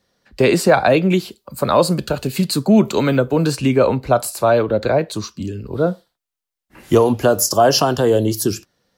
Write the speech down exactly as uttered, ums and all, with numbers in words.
der ist ja eigentlich von außen betrachtet viel zu gut, um in der Bundesliga um Platz zwei oder drei zu spielen, oder? Ja, um Platz drei scheint er ja nicht zu spielen.